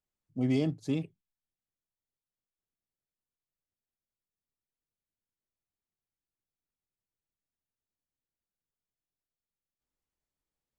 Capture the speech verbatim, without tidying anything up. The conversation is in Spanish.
Muy bien, sí.